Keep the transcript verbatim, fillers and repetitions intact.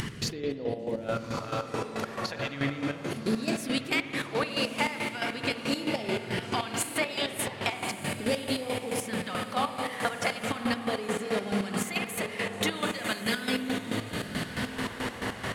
or um, uh, send you an email? Yes, we can. We have, uh, we can email on sales at radio ulsan dot com. Our telephone number is zero one one six two nine nine